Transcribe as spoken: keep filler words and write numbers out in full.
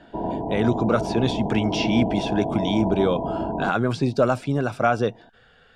elucubrazione sui principi, sull'equilibrio. Eh, abbiamo sentito alla fine la frase